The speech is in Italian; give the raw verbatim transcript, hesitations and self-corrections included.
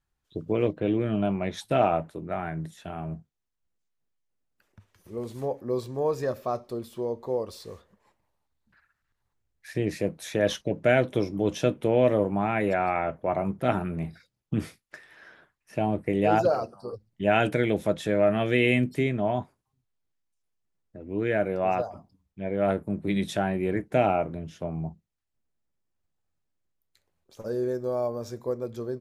Su quello che lui non è mai stato, dai, diciamo. L'osmo- l'osmosi ha fatto il suo corso. Sì, si è, si è scoperto sbocciatore ormai a quaranta anni. Diciamo che gli altri, Esatto, gli altri lo facevano a venti, no? E lui è arrivato, esatto. è arrivato con quindici anni di ritardo, insomma. Sta vivendo a una seconda gioventù.